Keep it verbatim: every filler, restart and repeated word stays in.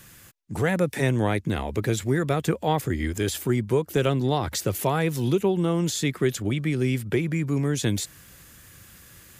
Grab a pen right now because we're about to offer you this free book that unlocks the five little-known secrets we believe baby boomers and